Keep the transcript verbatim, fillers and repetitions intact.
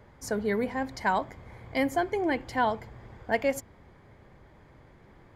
So here we have talc, and something like talc, like I said,